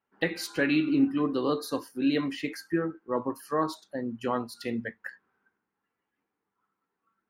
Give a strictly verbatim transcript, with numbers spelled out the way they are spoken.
Texts studied include the works of William Shakespeare, Robert Frost, and John Steinbeck.